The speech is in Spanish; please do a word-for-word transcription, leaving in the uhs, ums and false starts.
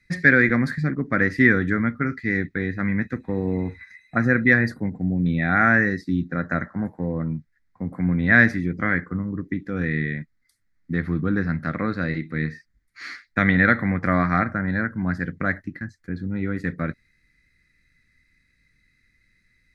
pero digamos que es algo parecido. Yo me acuerdo que pues a mí me tocó hacer viajes con comunidades y tratar como con, con comunidades y yo trabajé con un grupito de, de fútbol de Santa Rosa y pues también era como trabajar, también era como hacer prácticas, entonces uno iba y se